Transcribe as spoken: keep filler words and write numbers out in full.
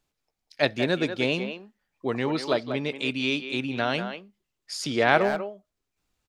At the end of the game, when it was like minute eighty-eight, eighty-nine, Seattle